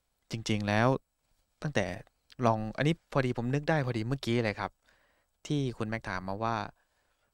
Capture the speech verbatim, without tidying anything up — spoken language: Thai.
จริงๆแล้วตั้งแต่ลองอันนี้พอดีผมนึกได้พอดีเมื่อกี้เลยครับที่คุณแม็กถามมาว่า